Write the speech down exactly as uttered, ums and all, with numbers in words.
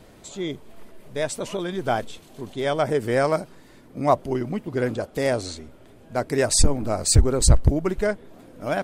desta solenidade, porque ela revela um apoio muito grande à tese da criação da segurança pública, não é?